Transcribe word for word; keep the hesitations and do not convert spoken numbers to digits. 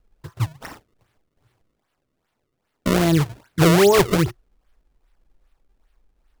And the more